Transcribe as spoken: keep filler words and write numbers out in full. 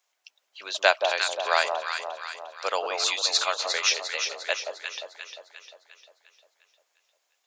He was baptized Brian, but always used his confirmation name Edmund.